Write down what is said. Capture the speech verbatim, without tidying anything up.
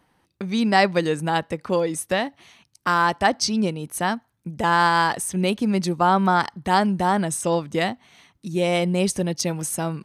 Vi najbolje znate koji ste, a ta činjenica da su neki među vama dan danas ovdje je nešto na čemu sam